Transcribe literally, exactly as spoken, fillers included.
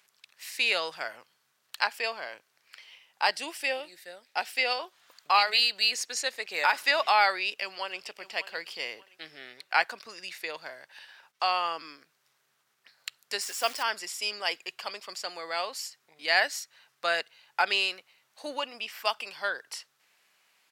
feel her. I feel her. I do feel. You feel? I feel Ari. Be, be specific here. I feel Ari and wanting to protect her kid. Mm-hmm. I completely feel her. Um, does sometimes it seem like it coming from somewhere else? Mm-hmm. Yes, but I mean, who wouldn't be fucking hurt